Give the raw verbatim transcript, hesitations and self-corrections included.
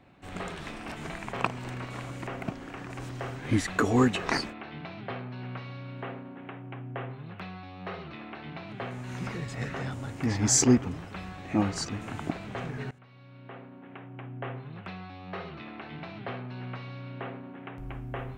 He's gorgeous. He got his head down like this. Yeah, he's sleeping. Oh, he's sleeping.